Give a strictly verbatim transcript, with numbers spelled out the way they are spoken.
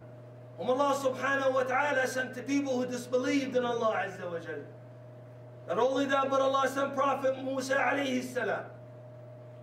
Um Allah subhanahu wa ta'ala sent to people who disbelieved in Allah Azza wa Jal. Not only that, but Allah sent Prophet Musa alayhi salam.